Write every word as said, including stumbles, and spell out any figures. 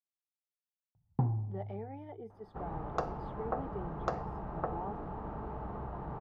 The area is described as extremely dangerous, with wild